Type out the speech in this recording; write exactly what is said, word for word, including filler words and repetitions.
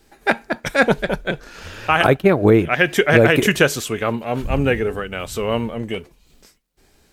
I, I can't wait. I had two. I, like, I had two tests this week. I'm I'm I'm negative right now, so I'm I'm good.